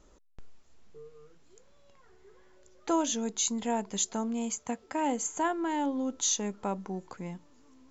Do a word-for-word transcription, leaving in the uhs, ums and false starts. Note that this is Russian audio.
тоже очень рада что у меня есть такая самая лучшая по букве